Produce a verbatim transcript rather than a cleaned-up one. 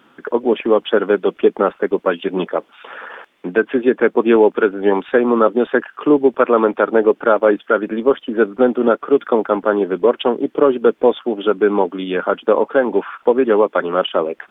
ogłosiła przerwę do piętnastego października. Decyzję tę podjęło Prezydium Sejmu na wniosek Klubu Parlamentarnego Prawa i Sprawiedliwości ze względu na krótką kampanię wyborczą i prośbę posłów, żeby mogli jechać do okręgów, powiedziała pani marszałek.